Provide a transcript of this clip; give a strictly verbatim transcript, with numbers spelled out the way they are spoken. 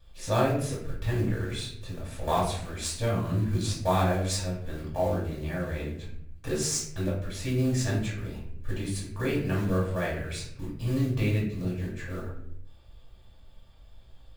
Besides the pretenders to the Philosopher's Stone, whose lives have been already narrated, this and the preceding century produced a great number of writers who inundated literature